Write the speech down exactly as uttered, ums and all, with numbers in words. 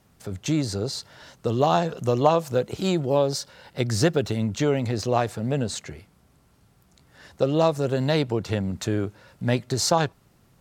of Jesus, the, li- the love that he was exhibiting during his life and ministry, the love that enabled him to make disciples,